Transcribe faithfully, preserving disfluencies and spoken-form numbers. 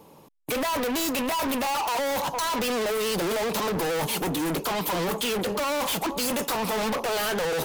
Gada gada gada gada oh, I've been married a long time ago. Where did you come from? Where did you go? Where did you come from? Bacolado.